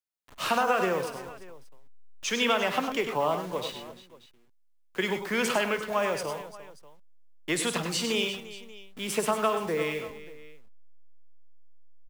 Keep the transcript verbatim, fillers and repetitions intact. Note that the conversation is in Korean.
하나가 되어서 주님 안에 함께 거하는 것이, 그리고 그 삶을 통하여서 예수 당신이 이 세상 가운데